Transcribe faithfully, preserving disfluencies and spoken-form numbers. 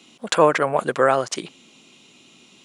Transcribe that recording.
What order and what liberality?